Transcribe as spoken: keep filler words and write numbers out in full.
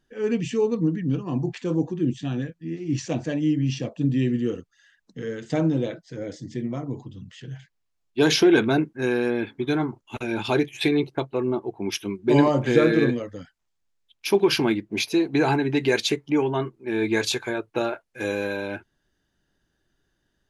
Öyle bir şey olur mu bilmiyorum ama bu kitabı okuduğum için hani İhsan sen iyi bir iş yaptın diyebiliyorum. Ee, sen neler seversin? Senin var mı okuduğun bir şeyler? Ya şöyle ben e, bir dönem e, Halit Hüseyin'in kitaplarını okumuştum. Aa, Benim güzel e, durumlarda. çok hoşuma gitmişti. Bir de hani bir de gerçekliği olan e, gerçek hayatta e,